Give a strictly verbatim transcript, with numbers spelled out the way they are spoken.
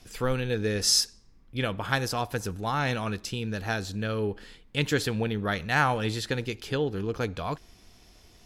thrown into this, you know, behind this offensive line on a team that has no interest in winning right now, and he's just going to get killed or look like dog.